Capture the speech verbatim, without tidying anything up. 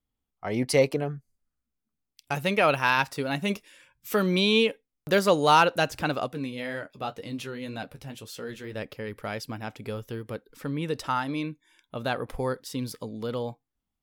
Are you taking him? I think I would have to. And I think for me, there's a lot that's kind of up in the air about the injury and that potential surgery that Carey Price might have to go through. But for me, the timing of that report seems a little